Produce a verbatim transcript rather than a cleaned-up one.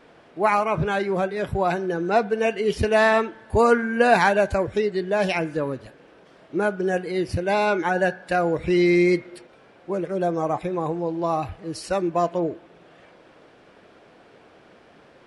وعرفنا أيها الإخوة أن مبنى الإسلام كله على توحيد الله عز وجل، مبنى الإسلام على التوحيد. والعلماء رحمهم الله استنبطوا